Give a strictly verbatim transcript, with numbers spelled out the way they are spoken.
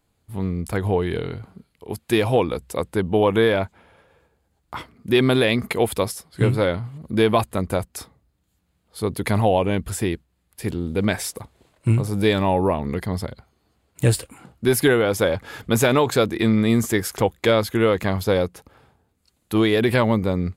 från Tag Heuer åt det hållet. Att det både är det är med länk oftast, ska mm. jag säga. Det är vattentätt. Så att du kan ha den i princip till det mesta. Mm. Alltså det är en allrounder kan man säga. Just det. Det skulle jag vilja säga. Men sen också att en instegsklocka skulle jag kanske säga att då är det kanske inte en